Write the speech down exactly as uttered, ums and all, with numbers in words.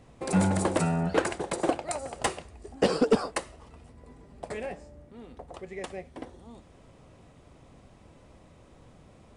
Very nice. Mm. What'd you guys think?